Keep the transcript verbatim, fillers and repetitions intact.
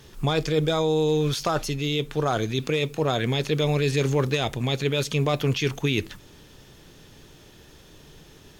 mai trebuiau stații de epurare, de preepurare, mai trebuia un rezervor de apă, mai trebuia schimbat un circuit.